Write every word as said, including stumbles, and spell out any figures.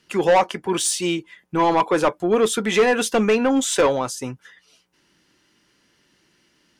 que o rock por si não é uma coisa pura, os subgêneros também não são, assim.